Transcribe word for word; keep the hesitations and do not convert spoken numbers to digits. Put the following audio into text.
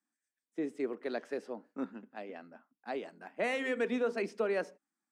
Sí, sí, porque el acceso ahí anda, ahí anda. Hey, bienvenidos a Historias